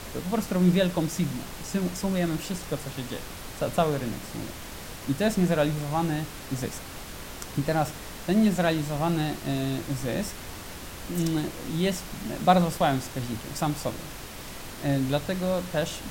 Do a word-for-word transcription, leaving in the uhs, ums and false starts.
To po prostu robi wielką sigmę. Sumujemy wszystko, co się dzieje. Ca cały rynek sumuje. I to jest niezrealizowany zysk. I teraz ten niezrealizowany y, zysk y, jest bardzo słabym wskaźnikiem sam w sobie. Y, dlatego też